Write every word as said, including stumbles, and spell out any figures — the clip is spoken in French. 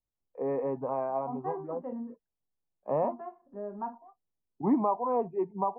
Et, et, à la Maison Blanche. Hein? Le Macron? Oui, Macron, et puis Macron